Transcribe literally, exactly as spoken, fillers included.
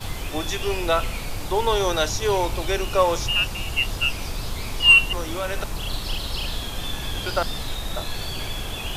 ご自分がどのような死を遂げるかを知らずにと言われた。